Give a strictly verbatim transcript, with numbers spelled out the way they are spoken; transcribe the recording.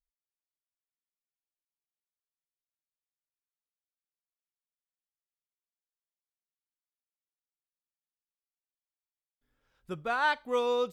The back roads